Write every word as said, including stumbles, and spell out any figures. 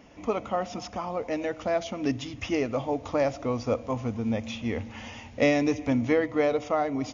Put a Carson Scholar in their classroom, the G P A of the whole class goes up over the next year. And it's been very gratifying. We